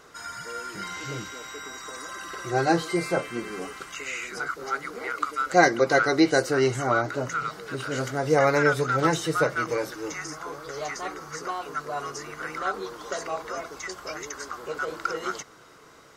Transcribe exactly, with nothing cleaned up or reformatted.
dwanaście stopni było. Tak, bo ta kobieta, co jechała, to myśmy rozmawiała, ona miała, że dwanaście stopni teraz było. Ja tak zmarłam, nogi przemokłe, do tej